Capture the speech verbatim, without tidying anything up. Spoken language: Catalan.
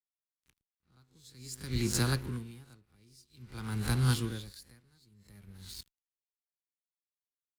Ha d'aconseguir estabilitzar l'economia del país implementant mesures externes i internes.